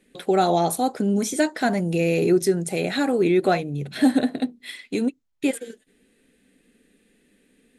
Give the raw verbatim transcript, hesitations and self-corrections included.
돌아와서 근무 시작하는 게 요즘 제 하루 일과입니다. 유미께서